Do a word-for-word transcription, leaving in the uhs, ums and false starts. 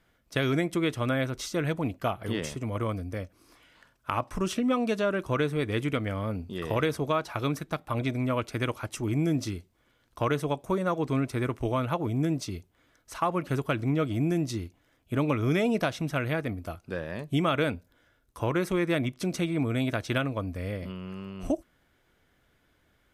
제가 은행 쪽에 전화해서 취재를 해보니까 이거 예. 취재 좀 어려웠는데 앞으로 실명 계좌를 거래소에 내주려면 예. 거래소가 자금 세탁 방지 능력을 제대로 갖추고 있는지, 거래소가 코인하고 돈을 제대로 보관을 하고 있는지, 사업을 계속할 능력이 있는지 이런 걸 은행이 다 심사를 해야 됩니다. 네. 이 말은 거래소에 대한 입증 책임 은행이 다 지라는 건데 음. 혹